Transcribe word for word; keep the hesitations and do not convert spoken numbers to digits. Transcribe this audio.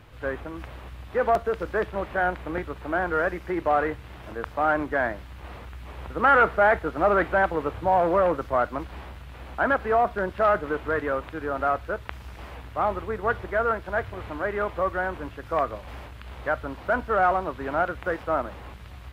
Station, give us this additional chance to meet with Commander Eddie Peabody and his fine gang. As a matter of fact, as another example of the small world department, I met the officer in charge of this radio studio and outfit, found that we'd worked together in connection with some radio programs in Chicago, Captain Spencer Allen of the United States Army.